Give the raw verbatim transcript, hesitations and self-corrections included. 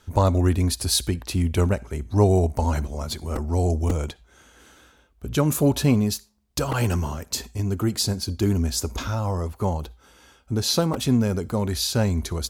Bible readings to speak to you directly, raw Bible, as it were, raw word. But John fourteen is dynamite in the Greek sense of dunamis, the power of God. And there's so much in there that God is saying to us